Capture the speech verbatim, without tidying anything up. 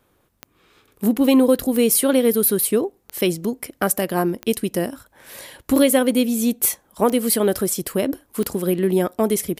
Vous pouvez nous retrouver sur les réseaux sociaux, Facebook, Instagram et Twitter. Pour réserver des visites, rendez-vous sur notre site web, vous trouverez le lien en description.